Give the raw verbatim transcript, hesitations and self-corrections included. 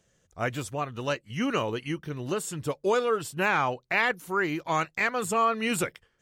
I just wanted to let you know that you can listen to Oilers Now ad-free on Amazon Music.